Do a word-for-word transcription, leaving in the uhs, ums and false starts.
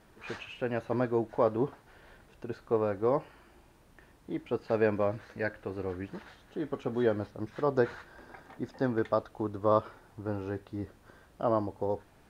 przeczyszczenia samego układu wtryskowego i przedstawiam Wam, jak to zrobić. Czyli potrzebujemy sam środek i w tym wypadku dwa wężyki, a mam około